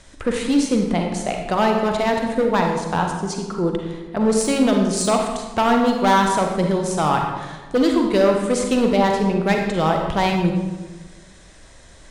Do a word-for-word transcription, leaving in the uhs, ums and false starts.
Profuse in thanks, that guy got out of her way as fast as he could, and was soon on the soft, thymy grass of the hillside, the little girl frisking about him in great delight, playing with